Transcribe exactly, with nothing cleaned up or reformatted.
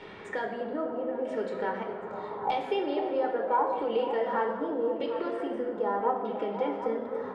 इसका वीडियो भी रिलीज हो चुका है। ऐसे में प्रिया प्रकाश को लेकर हाल ही में बिग बॉस सीजन ग्यारह की कंटेस्टेंट